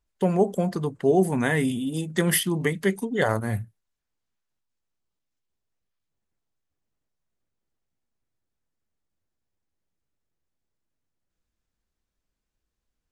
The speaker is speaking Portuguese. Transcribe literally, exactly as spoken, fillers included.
tomou conta do povo, né? E, e tem um estilo bem peculiar, né?